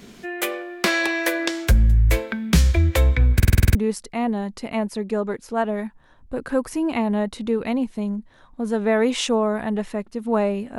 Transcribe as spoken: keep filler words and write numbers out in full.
Induced Anna to answer Gilbert's letter, but coaxing Anna to do anything was a very sure and effective way